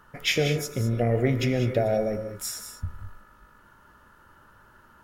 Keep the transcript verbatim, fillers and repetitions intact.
Actions in Norwegian dialects.